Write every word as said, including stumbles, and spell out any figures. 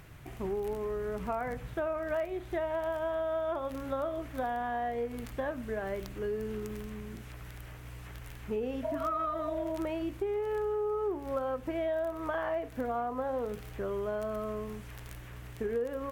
Poor heart so racing, those eyes so bright blue. He told me to love him, I promised to love through